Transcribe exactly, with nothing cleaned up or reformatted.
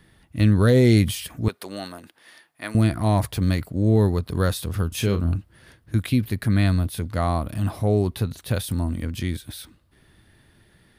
enraged with the woman, and went off to make war with the rest of her children, who keep the commandments of God and hold to the testimony of Jesus.